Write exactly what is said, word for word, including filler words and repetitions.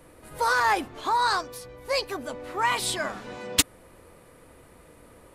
Five pumps! Think of the pressure!